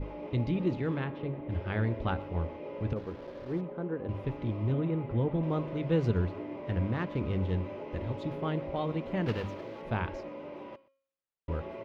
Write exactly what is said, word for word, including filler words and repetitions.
Indeed is your matching and hiring platform with over three hundred fifty million global monthly visitors and a matching engine that helps you find quality candidates fast.